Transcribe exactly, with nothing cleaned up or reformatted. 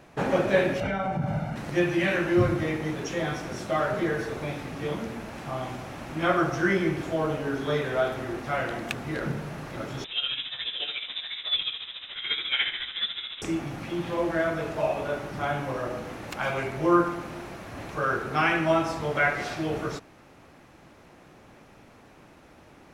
But then Kim did the interview and gave me the chance to start here, so thank you, Kim. Um, never dreamed forty years later I'd be retiring from here. You know, just C E P program, they called it at the time, where I would work for nine months, go back to school for